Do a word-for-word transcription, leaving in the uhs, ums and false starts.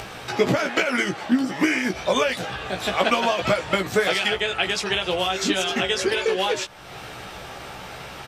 Because Pat Beverly used to be a Laker. I'm no longer Pat Beverly fan. I guess, I guess we're gonna have to watch. Uh, I guess we're gonna have to watch.